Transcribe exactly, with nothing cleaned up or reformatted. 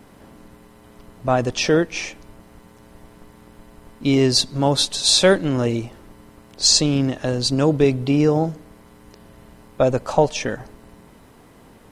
by the church is most certainly seen as no big deal by the culture.